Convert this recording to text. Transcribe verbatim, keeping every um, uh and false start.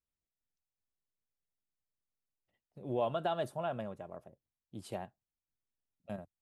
我们单位从来没有加班费，以前，嗯。